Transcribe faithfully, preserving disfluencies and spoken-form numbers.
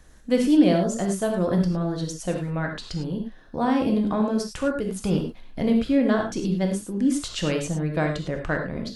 The females, as several entomologists have remarked to me, lie in an almost torpid state and appear not to evince the least choice in regard to their partners.